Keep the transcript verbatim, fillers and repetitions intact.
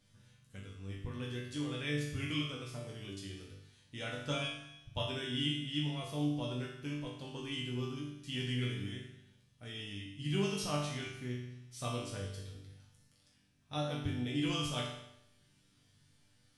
കരുതുന്നത്. ഇപ്പോഴുള്ള ജഡ്ജി വളരെ സ്പീഡിൽ തന്നെ സംഗതികൾ ചെയ്യുന്നുണ്ട്. ഈ അടുത്ത പതിന ഈ ഈ മാസം പതിനെട്ട് പത്തൊമ്പത് ഇരുപത് തീയതികളിൽ ഈ ഇരുപത് സാക്ഷികൾക്ക് സമൻസ് അയച്ചിട്ടുണ്ട്. പിന്നെ ഇരുപത് സാക്ഷി